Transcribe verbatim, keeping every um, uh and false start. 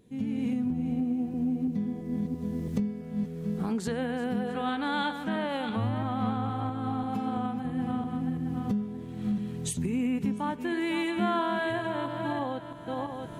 Αν ξέρω αναθεμάμαι, σπίτι πατρίδα έχω τότε.